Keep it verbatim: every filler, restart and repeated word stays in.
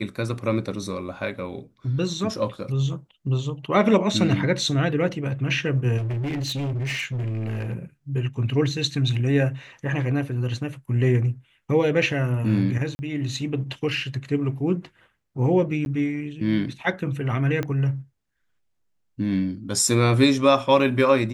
كذا بارامترز ولا حاجة ومش بالظبط أكتر. بالظبط بالظبط. واغلب اصلا الحاجات امم. الصناعيه دلوقتي بقت ماشيه بالبي ال سي، مش بال بالكنترول سيستمز اللي هي احنا خدناها في درسناها في الكليه دي. هو يا باشا امم. جهاز بي ال سي بتخش تكتب له كود، وهو بي بي امم. بيتحكم في العمليه كلها. امم. بس ما فيش بقى حوار البي اي